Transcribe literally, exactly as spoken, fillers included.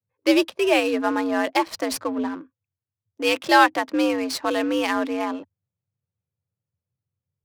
Det viktiga är ju vad man gör efter skolan. Det är klart att Meiwis håller med Auriel.